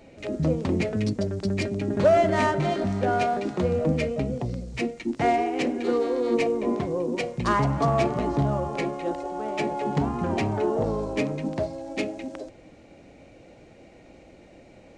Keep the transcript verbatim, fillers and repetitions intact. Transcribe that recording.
When I'm exhausted and low, I always know just where to go.